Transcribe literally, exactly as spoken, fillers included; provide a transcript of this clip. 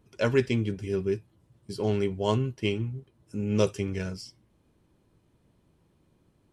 Everything you deal with is only one thing and nothing else.